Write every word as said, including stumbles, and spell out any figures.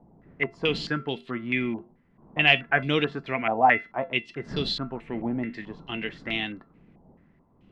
it's so simple for you, and I've I've noticed it throughout my life. I, it's it's so simple for women to just understand